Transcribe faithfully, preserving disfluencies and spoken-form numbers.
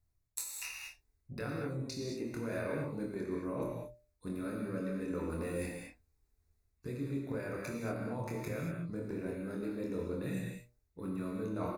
Dano tye ki twero me bedo rok onyo anywali me lobone. Pe gibi kwero ki ngat mo keken me bedo anywali me lobone onyo me lok